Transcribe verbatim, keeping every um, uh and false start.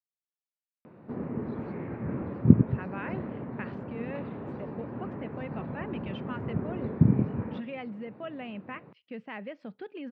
Travail parce que c'était pas, pas que c'était pas important, mais que je pensais pas, le- je réalisais pas l'impact que ça avait sur toutes les